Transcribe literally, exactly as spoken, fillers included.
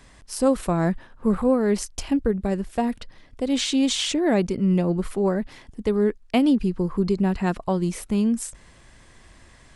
So far, her horror is tempered by the fact that she is sure I didn't know before that there were any people who did not have all these things.